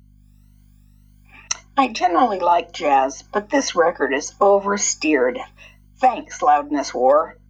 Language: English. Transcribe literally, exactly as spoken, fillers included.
I generally like jazz, but this record is oversteered. Thanks, Loudness War.